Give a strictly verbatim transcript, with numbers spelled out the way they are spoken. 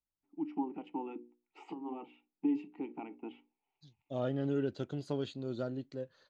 Uçmalı kaçmalı stun'ı var. Değişik bir karakter. Aynen öyle. Takım savaşında özellikle